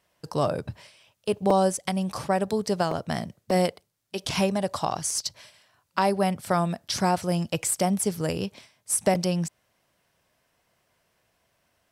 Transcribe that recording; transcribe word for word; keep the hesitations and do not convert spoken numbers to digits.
the globe. It was an incredible development, but it came at a cost. I went from traveling extensively, spending